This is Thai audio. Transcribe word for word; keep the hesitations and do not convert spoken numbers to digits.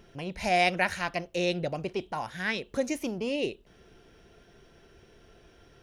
ไม่แพงราคากันเองเดี๋ยวบอลไปติดต่อให้เพื่อนชื่อซินดี้